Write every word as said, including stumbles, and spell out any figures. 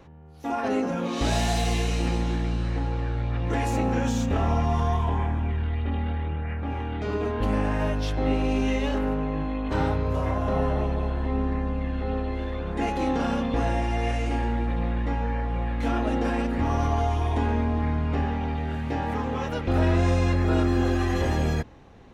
Fighting the rain, racing the storm. Who would catch me if I fall? Making my way, coming back home. For all the pain.